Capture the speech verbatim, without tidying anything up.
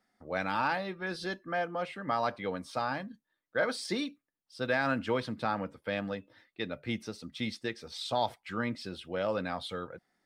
When I visit Mad Mushroom, I like to go inside, grab a seat, sit down, enjoy some time with the family, getting a pizza, some cheese sticks, a soft drinks as well. They now serve